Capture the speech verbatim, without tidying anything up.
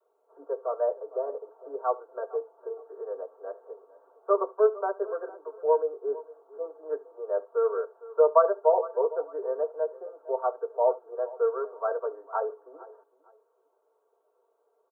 Keep us on that again and see how this method changes your internet connection. So the first method we're going to be performing is changing your D N S server. So by default, most of your internet connections will have a default D N S server provided by your I S P.